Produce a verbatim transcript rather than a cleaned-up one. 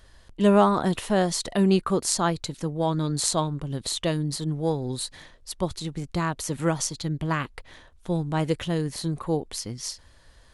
Laurent at first only caught sight of the one ensemble of stones and walls, spotted with dabs of russet and black, formed by the clothes and corpses.